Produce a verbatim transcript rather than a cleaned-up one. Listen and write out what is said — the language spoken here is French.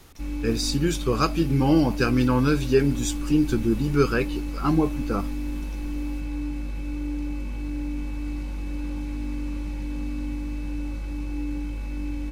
Elle s'illustre rapidement en terminant neuvième du sprint de Liberec un mois plus tard.